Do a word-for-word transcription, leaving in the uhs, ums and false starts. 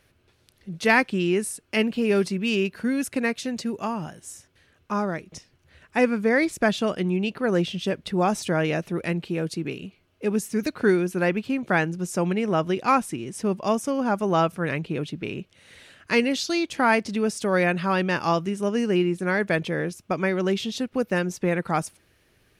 Jackie's N K O T B cruise connection to Oz. All right. I have a very special and unique relationship to Australia through N K O T B. It was through the cruise that I became friends with so many lovely Aussies who have also have a love for an N K O T B. I initially tried to do a story on how I met all of these lovely ladies in our adventures, but my relationship with them spanned across